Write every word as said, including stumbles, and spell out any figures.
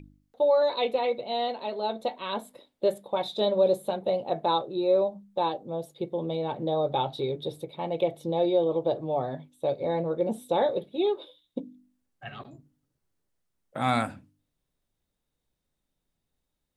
Before I dive in, I love to ask this question: what is something about you that most people may not know about you, just to kind of get to know you a little bit more? So Aaron, we're going to start with you. I know. Uh,